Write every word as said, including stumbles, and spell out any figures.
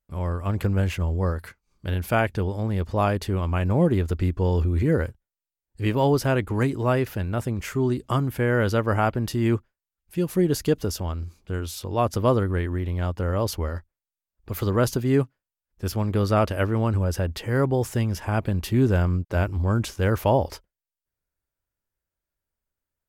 or unconventional work. And in fact, it will only apply to a minority of the people who hear it. If you've always had a great life and nothing truly unfair has ever happened to you, feel free to skip this one. There's lots of other great reading out there elsewhere. But for the rest of you, this one goes out to everyone who has had terrible things happen to them that weren't their fault.